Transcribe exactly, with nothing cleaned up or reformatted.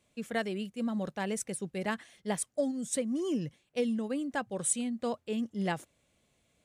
cifra de víctimas mortales que supera las once mil, el noventa por ciento en la